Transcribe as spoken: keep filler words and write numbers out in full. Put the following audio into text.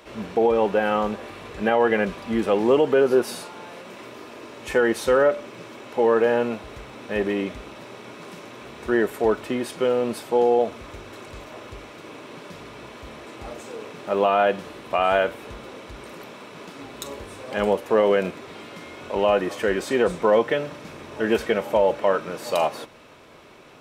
boil down. And now we're going to use a little bit of this cherry syrup, pour it in, maybe three or four teaspoons full. I lied, five. And we'll throw in a lot of these cherries. You'll see they're broken. They're just going to fall apart in this sauce.